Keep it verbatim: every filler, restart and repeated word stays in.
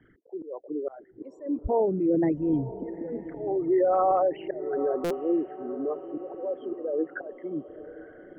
kakhulukazi isempholi yona kini isempholi yahlangana nezindima kusukela esikhathini